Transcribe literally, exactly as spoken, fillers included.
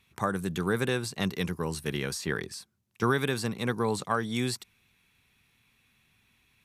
part of the Derivatives and Integrals video series. Derivatives and integrals are used